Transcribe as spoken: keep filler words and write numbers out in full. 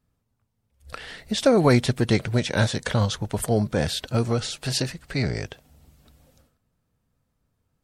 Is there a way to predict which asset class will perform best over a specific period?